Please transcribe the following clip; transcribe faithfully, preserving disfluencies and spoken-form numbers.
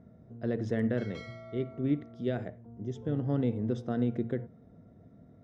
Alexander ने एक tweet किया है जिसमें उन्होंने हिंदुस्तानी क्रिकेट